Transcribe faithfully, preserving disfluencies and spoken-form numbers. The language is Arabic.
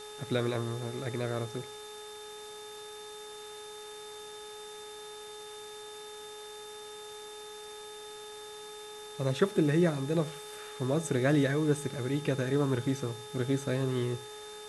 افلام الأم- الاجنبي على طول. انا شفت اللي هي عندنا في مصر غالية قوي، بس في امريكا تقريبا رخيصة رخيصة يعني.